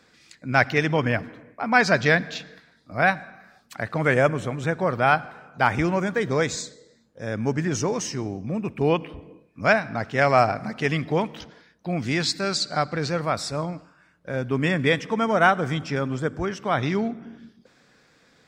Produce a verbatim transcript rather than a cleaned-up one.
naquele momento. Mas mais adiante, não é? É, convenhamos, vamos recordar da Rio noventa e dois. É, mobilizou-se o mundo todo, não é? Naquela, naquele encontro, com vistas à preservação é, do meio ambiente, comemorado há vinte anos depois com a Rio